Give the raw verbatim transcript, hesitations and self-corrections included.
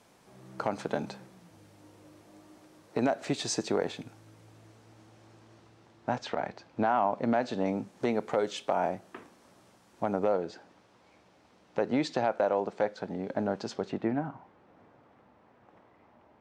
confident in that future situation. That's right. Now imagining being approached by one of those that used to have that old effect on you, and notice what you do now.